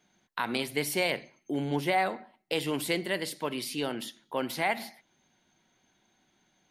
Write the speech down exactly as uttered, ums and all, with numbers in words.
A més de ser un museu, és un centre d'exposicions, concerts